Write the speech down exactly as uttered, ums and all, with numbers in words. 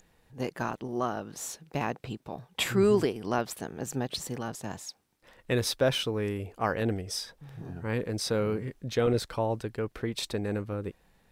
that God loves bad people, truly mm-hmm. loves them as much as he loves us. And especially our enemies, mm-hmm. right? And so Jonah's called to go preach to Nineveh, the